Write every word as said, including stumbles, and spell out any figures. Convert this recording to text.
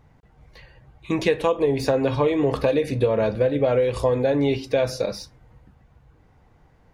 این کتاب نویسندههای مختلفی دارد ولی برای خواندن یکدست است.